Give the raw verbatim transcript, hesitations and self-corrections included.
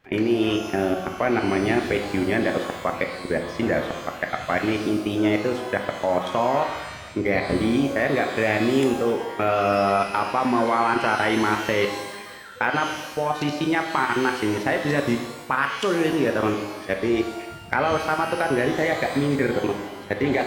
Ini eh, apa namanya videonya tidak usah pakai durasi, tidak usah pakai apa, ini intinya itu sudah terkosong gali. Saya nggak berani untuk eh, apa mewawancarai Mas E karena posisinya panas ini, saya bisa dipacul ini ya teman. Jadi kalau sama tukang gali saya agak minder teman, jadi nggak